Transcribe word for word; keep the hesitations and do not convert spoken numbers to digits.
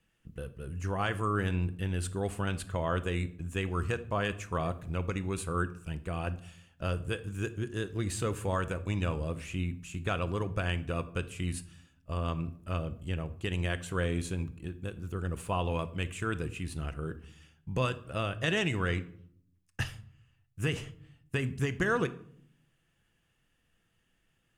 driver and, and his girlfriend's car. They they were hit by a truck. Nobody was hurt, thank God. Uh, the, the, at least so far that we know of. She she got a little banged up, but she's um, uh, you know getting X-rays, and it, they're going to follow up, make sure that she's not hurt. But uh, at any rate, they they they barely.